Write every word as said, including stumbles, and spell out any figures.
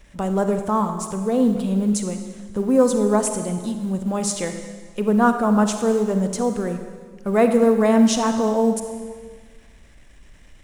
By leather thongs, the rain came into it. The wheels were rusted and eaten with moisture. It would not go much further than the Tilbury, a regular ramshackle old